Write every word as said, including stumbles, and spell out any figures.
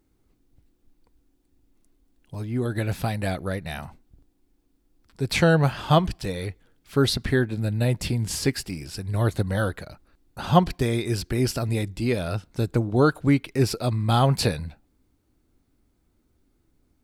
Well, you are going to find out right now. The term hump day first appeared in the nineteen sixties in North America. Hump day is based on the idea that the work week is a mountain.